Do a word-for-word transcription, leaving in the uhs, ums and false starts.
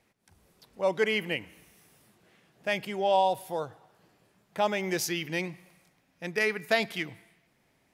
Well, good evening. Thank you all for coming this evening. And David, thank you